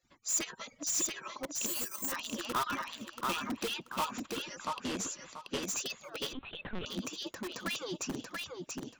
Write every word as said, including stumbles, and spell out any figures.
seven zero zero nine R and date of birth is is in May twenty twenty.